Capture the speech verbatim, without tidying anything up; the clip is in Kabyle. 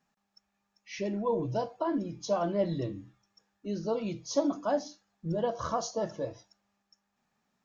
Calwaw d aṭṭan yettaɣen allen, iẓri yettanqas mer ad txaṣ tafat.